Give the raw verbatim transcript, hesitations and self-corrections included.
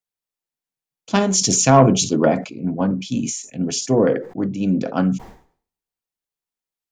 Plans to salvage the wreck in one piece and restore it were deemed unfeasible.